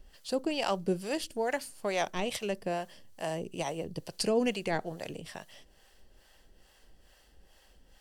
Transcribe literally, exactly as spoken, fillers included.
Zo kun je al bewust worden voor jouw eigenlijke, uh, ja, de patronen die daaronder liggen.